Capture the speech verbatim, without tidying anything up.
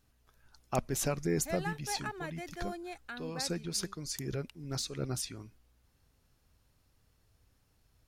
A pesar de esta división política, todos ellos se consideran una sola nación.